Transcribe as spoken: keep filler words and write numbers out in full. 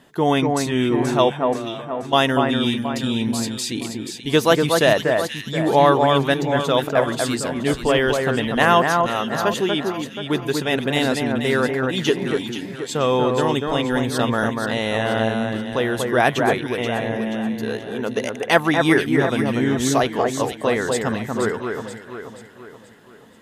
going, going to help, help uh, minor, minor league minor teams minor succeed. League. Because like, because you, like said, you said, you are reinventing yourself every season. New players come in and out, um, especially with the Savannah Bananas. I mean, they're a collegiate league, so they're only playing during the summer, and players graduate. And uh, you know, every year you have a new cycle of players coming through.